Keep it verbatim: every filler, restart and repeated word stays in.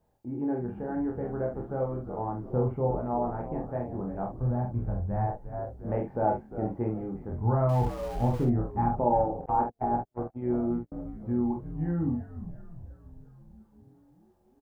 You know, you're sharing your favorite episodes on social and all, and I can't thank you enough for that, because that makes us continue to grow. Also, your Apple Podcast reviews do huge